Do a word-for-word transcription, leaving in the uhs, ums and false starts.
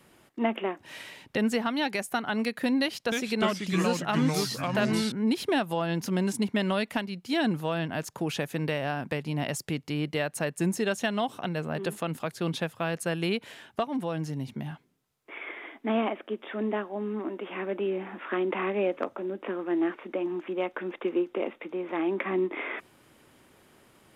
Na klar. Denn Sie haben ja gestern angekündigt, dass ich, Sie genau dass Sie dieses genau Amt dieses dann nicht mehr wollen, zumindest nicht mehr neu kandidieren wollen als Co-Chefin der Berliner S P D. Derzeit sind Sie das ja noch an der Seite mhm. von Fraktionschef Raed Saleh. Warum wollen Sie nicht mehr? Naja, es geht schon darum, und ich habe die freien Tage jetzt auch genutzt, darüber nachzudenken, wie der künftige Weg der S P D sein kann.